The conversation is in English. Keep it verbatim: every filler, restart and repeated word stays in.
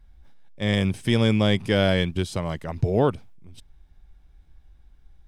and feeling like uh, and just I'm like I'm bored.